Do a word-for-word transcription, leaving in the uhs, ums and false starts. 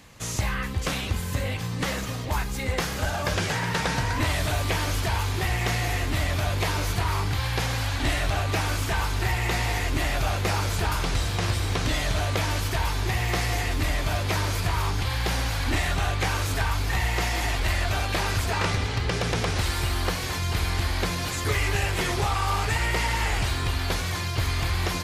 Shocking sickness, watch it flow, yeah. Never gonna stop me, never gonna stop. Never gonna stop me, never gonna stop. Never gonna stop me, never gonna stop. Never gonna stop me, never gonna stop. Scream if you want it.